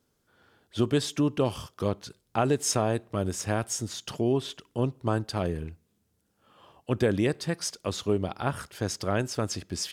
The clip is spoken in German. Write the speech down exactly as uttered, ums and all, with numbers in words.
So bist du doch, Gott, alle Zeit meines Herzens Trost und mein Teil. Und der Lehrtext aus Römer acht, Vers dreiundzwanzig bis